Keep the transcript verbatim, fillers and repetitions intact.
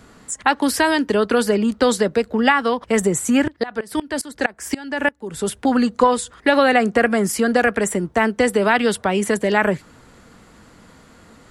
acusado entre otros delitos de peculado, es decir, la presunta sustracción de recursos públicos, luego de la intervención de representantes de varios países de la región.